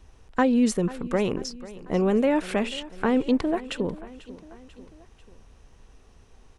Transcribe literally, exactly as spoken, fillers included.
I use them for brains, and when they are fresh, I am intellectual.